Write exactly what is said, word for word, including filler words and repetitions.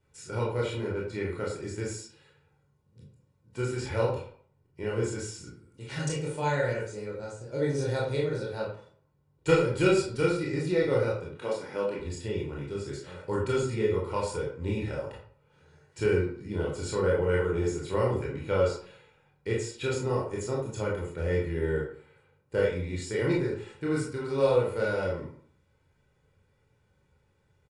It's the whole question of it, is this, does this help? You know, is this... You can't take the fire out of Diego Costa. I mean, does it help him or does it help? Does, does, does is Diego Costa helping his team when he does this? Or does Diego Costa need help to, you know, to sort out whatever it is that's wrong with him? Because it's just not, it's not the type of behaviour that you, you see. I mean, there was, there was a lot of... Um,